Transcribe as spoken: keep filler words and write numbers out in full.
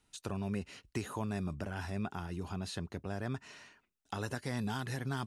astronomy Tychonem Brahem a Johannesem Keplerem, ale také nádherná